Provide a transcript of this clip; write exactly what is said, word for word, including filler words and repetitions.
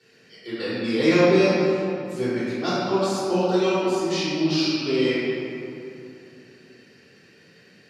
ן בי איי הרבה, ובכמעט כל ספורט היום עושים שימוש ב...